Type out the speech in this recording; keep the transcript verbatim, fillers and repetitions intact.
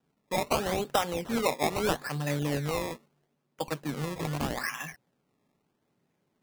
แล้วตอนนี้ตอนนี้ที่บอกว่าไม่อยากทำอะไรเลยนี่ปกตินี่ทำอะไรอะคะ